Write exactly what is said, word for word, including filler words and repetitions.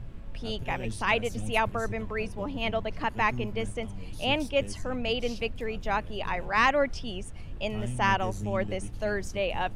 peak. I'm excited to see how Bourbon Breeze will handle the cutback in distance and gets her maiden victory. Jockey Irad Ortiz in the saddle for this Thursday of